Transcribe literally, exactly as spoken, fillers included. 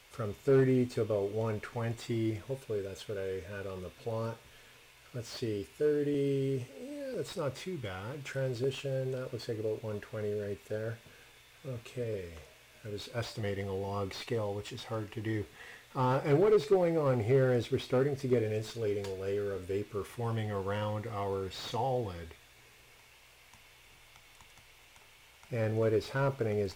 from thirty to about one twenty. Hopefully that's what I had on the plot. Let's see, thirty, yeah, that's not too bad. Transition, that looks like about one twenty right there. Okay, I was estimating a log scale, which is hard to do. Uh, and what is going on here is we're starting to get an insulating layer of vapor forming around our solid. And what is happening is